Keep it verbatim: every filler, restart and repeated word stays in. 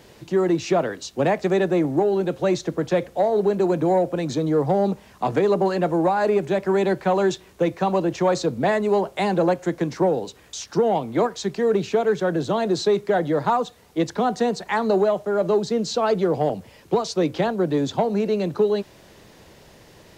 Security shutters. When activated, they roll into place to protect all window and door openings in your home. Available in a variety of decorator colors, they come with a choice of manual and electric controls. Strong York security shutters are designed to safeguard your house, its contents, and the welfare of those inside your home. Plus, they can reduce home heating and cooling.